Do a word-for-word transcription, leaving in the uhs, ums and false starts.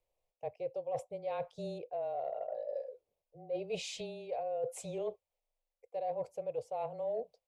tak je to vlastně nějaký nejvyšší cíl, kterého chceme dosáhnout.